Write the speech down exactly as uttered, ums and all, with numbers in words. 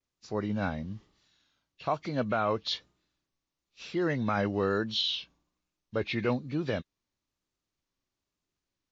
forty-nine, talking about hearing my words, but you don't do them.